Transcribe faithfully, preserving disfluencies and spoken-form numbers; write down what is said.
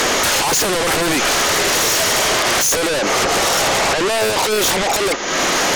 عسل يا روح قلبي. سلام. والله يا اخويا صباح الخير.